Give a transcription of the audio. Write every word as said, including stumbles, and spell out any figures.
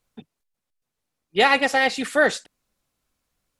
Yeah, I guess I asked you first.